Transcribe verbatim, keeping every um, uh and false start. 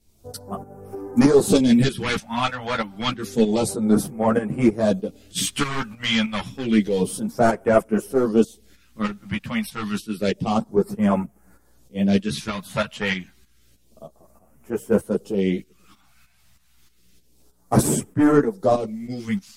Nielsen and his wife Honor, what a wonderful lesson this morning. He had stirred me in the Holy Ghost. In fact, after service, or between services, I talked with him, and I just felt such a, uh, just such a, a Spirit of God moving